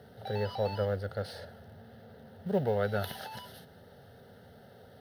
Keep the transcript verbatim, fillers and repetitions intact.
Приехал отдавать заказ. Брубовой, да.